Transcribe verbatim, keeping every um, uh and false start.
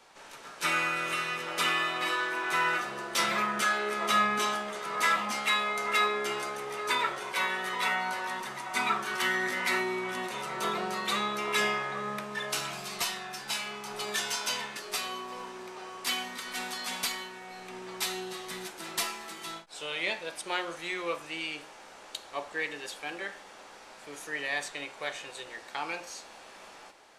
So yeah, that's my review of the upgrade to this fender. Feel free to ask any questions in your comments.